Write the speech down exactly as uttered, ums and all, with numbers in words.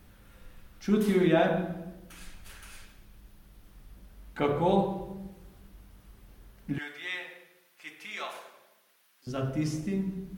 Čutil je, kako ljudje hitijo za tistim,